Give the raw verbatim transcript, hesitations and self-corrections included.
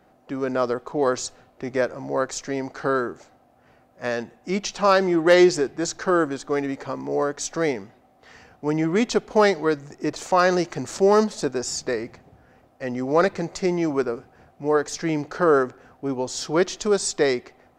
do another course to get a more extreme curve. And each time you raise it, this curve is going to become more extreme. When you reach a point where it finally conforms to this stake, and you want to continue with a more extreme curve, we will switch to a stake